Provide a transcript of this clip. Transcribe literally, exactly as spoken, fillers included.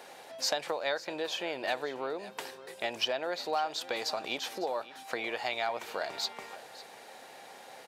central air conditioning in every room, and generous lounge space on each floor for you to hang out with friends.